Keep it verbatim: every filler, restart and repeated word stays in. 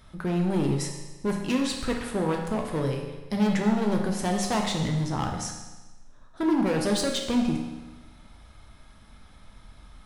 Green leaves, with ears pricked forward thoughtfully and a dreamy look of satisfaction in his eyes. Hummingbirds are such dainty